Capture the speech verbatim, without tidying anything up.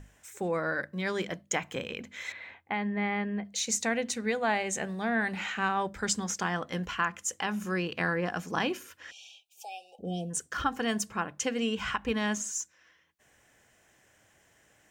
for nearly a decade. And then she started to realize and learn how personal style impacts every area of life, from one's confidence, productivity, happiness.